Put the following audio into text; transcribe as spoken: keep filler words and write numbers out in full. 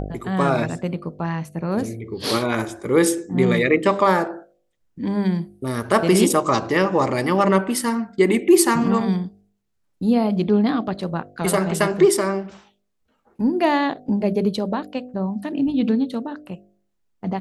Heeh, dikupas. baratnya dikupas terus. Hmm, dikupas, terus Hmm. dilayari coklat. Hmm. Nah, tapi si Jadi, coklatnya warnanya warna pisang. Jadi pisang dong. hmm. Iya, judulnya apa coba kalau kayak Pisang-pisang gitu? pisang. Enggak, enggak jadi coba cake dong. Kan ini judulnya coba cake. Ada